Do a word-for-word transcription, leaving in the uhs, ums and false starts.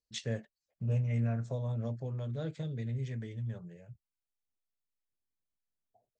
İşte deneyler falan, raporlar derken benim iyice beynim yandı ya.